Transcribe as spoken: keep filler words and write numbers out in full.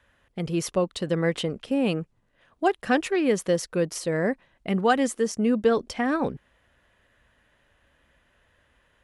And he spoke to the merchant king, "What country is this, good sir, and what is this new-built town?"